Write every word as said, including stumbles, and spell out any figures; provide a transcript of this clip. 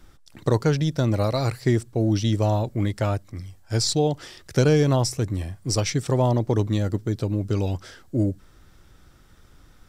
Pro každý ten R A R archiv používá unikátní heslo, které je následně zašifrováno podobně, jako by tomu bylo u